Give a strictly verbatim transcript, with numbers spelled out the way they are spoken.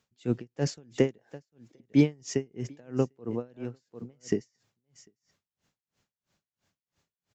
dicho que está soltera y piense estarlo por varios meses.